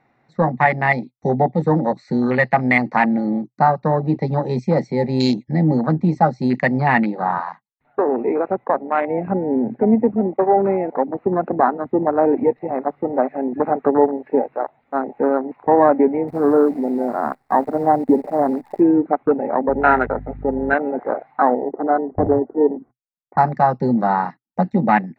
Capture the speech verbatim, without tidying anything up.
ช่วงภายในผู้บ่ประสงค์ออกสื่อและตำแหน่งท่านหนึ่งกล่าวต่อวิทยุเอเชียเสรีในมื้อวันที่ยี่สิบสี่กันยายนนี้ว่าส่วนเอกสารก่อนใหม่นี้ท่านก็มีแต่เพิ่นตกลงในของประชุมรัฐบาลนะซึ่งมันรายละเอียดที่ให้รับส่วนใดท่านบ่ทันตกลงเสียจ้ะเออเพราะว่าเดี๋ยวนี้เพิ่นเลยมันเอาพนักงานเปลี่ยนแทนคือพรรคส่วนไหนเอาบรรณาแล้วก็ส่วนนั้นแล้วก็เอาพนันพอได้ขึ้นท่านกล่าวเติมว่าปัจจุบัน